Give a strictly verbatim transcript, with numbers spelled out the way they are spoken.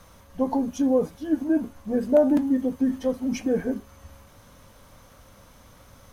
"Dokończyła z dziwnym, nieznanym mi dotychczas uśmiechem."